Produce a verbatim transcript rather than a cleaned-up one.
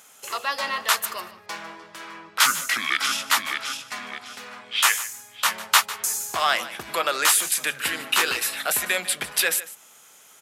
Obagana dot com. I'm gonna listen to the Dream Killers. I see them to be just